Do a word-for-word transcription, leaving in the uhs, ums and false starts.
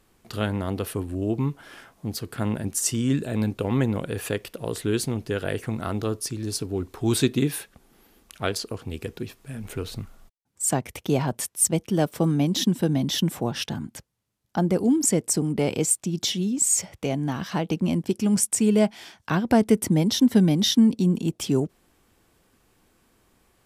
untereinander verwoben. Und so kann ein Ziel einen Dominoeffekt auslösen und die Erreichung anderer Ziele sowohl positiv als auch negativ beeinflussen. Sagt Gerhard Zwettler vom Menschen für Menschen Vorstand. An der Umsetzung der S D Gs, der nachhaltigen Entwicklungsziele, arbeitet Menschen für Menschen in Äthiopien.